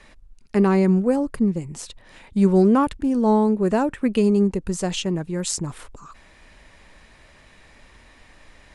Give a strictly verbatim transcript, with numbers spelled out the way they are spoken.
and I am well convinced you will not be long without regaining the possession of your snuff-box.